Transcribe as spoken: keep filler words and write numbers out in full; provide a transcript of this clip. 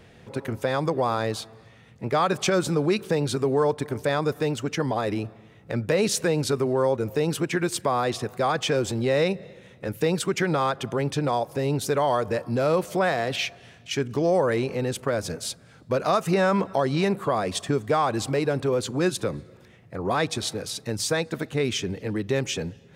to confound the wise. And God hath chosen the weak things of the world to confound the things which are mighty, and base things of the world and things which are despised hath God chosen, yea, and things which are not, to bring to naught things that are, that no flesh should glory in his presence. But of him are ye in Christ, who of God is made unto us wisdom and righteousness and sanctification and redemption,